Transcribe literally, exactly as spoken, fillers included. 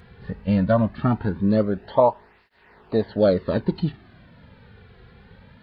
And Donald Trump has never talked this way. So I think he